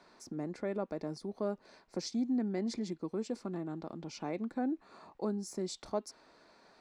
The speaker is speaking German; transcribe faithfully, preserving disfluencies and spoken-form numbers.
Mantrailer bei der Suche verschiedene menschliche Gerüche voneinander unterscheiden können und sich trotz